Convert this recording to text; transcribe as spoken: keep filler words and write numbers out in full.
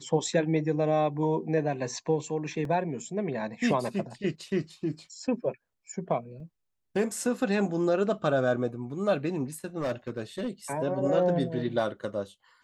sosyal medyalara bu ne derler sponsorlu şey vermiyorsun değil mi yani şu Hiç ana hiç kadar? hiç hiç hiç. Sıfır. Süper ya. Hem sıfır hem bunlara da para vermedim. Bunlar benim liseden arkadaş ya ikisi de. Bunlar da Ha. birbiriyle arkadaş.